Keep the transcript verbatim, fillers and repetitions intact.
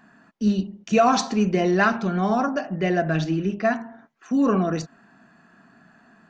I chiostri del lato nord della basilica furono restituiti